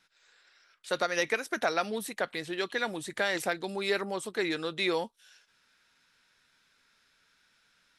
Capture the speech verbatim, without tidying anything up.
O sea, también hay que respetar la música. Pienso yo que la música es algo muy hermoso que Dios nos dio.